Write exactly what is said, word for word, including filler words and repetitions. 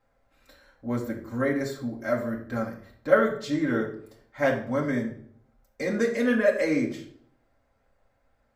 was the greatest who ever done it. Derek Jeter had women in the internet age